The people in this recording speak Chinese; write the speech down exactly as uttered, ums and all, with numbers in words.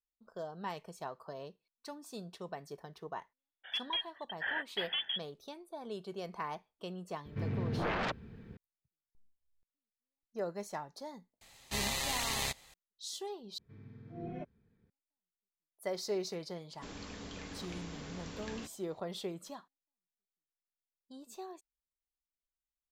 和麦克小葵，中信出版集团出版。熊猫太后摆故事，每天在励志电台给你讲一个故事。有个小镇，名叫睡睡。在睡睡镇上，居民们都喜欢睡觉。一觉